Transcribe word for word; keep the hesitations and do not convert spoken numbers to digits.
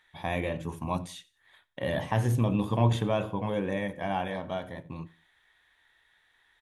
حاجة، نشوف ماتش. آه، حاسس ما بنخرجش بقى الخروج اللي هي اتقال عليها بقى كانت ممتعة.